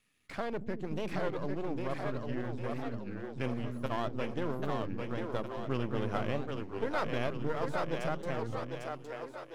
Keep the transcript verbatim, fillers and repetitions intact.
kind of picking, they've had a little rougher years than, than we thought. Like they were um, ranked up really, really high, and they're not bad. They're outside the top ten.